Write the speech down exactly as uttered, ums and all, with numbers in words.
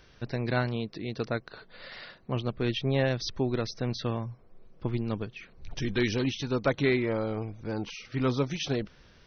ten granit i to tak, można powiedzieć, nie współgra z tym, co powinno być. Czyli dojrzeliście do takiej e, wręcz filozoficznej